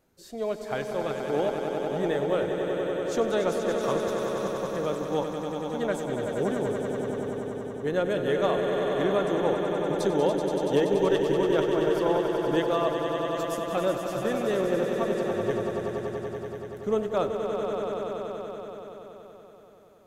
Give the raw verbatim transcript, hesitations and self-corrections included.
신경을 잘 써가지고 이 내용을 시험장에 갔을 때 바로 탁탁탁 해가지고 확인할 수 있는 게 어려워요. 왜냐하면 얘가 일반적으로 우체국 예금거래 기본약관에서 내가 학습하는 기본 내용에는 포함이 잘 안 되거든요. 그러니까